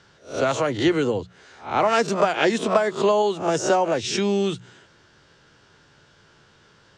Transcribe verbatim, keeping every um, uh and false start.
So that's why I give her those. I don't like to buy, I used to buy her clothes myself, like shoes.